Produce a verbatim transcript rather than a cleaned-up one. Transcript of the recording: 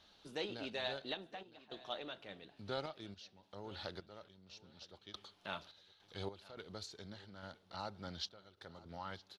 ازاي اذا لم تنجح القائمه كامله؟ ده رايي مش م... اول حاجه ده رايي مش مش دقيق. اه هو الفرق بس ان احنا قعدنا نشتغل كمجموعات